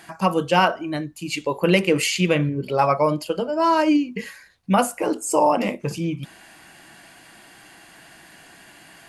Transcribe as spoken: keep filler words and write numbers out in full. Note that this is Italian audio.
scappavo già in anticipo, con lei che usciva e mi urlava contro, dove vai? Mascalzone! Così